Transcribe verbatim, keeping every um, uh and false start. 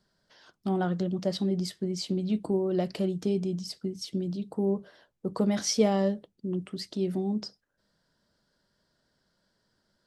dans la réglementation des dispositifs médicaux, la qualité des dispositifs médicaux, le commercial, donc tout ce qui est vente.